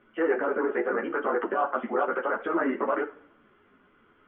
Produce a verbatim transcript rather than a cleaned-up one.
Ce care trebuie să intervenim pentru a le putea asigura perpetuarea cel mai probabil